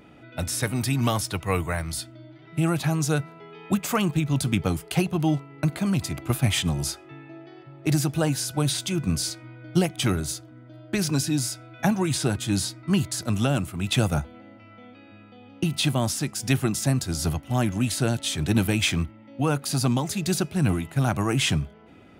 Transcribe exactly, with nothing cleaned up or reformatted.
and seventeen master programs. Here at Hansa, we train people to be both capable and committed professionals. It is a place where students, lecturers, businesses and researchers meet and learn from each other. Each of our six different centres of applied research and innovation works as a multidisciplinary collaboration,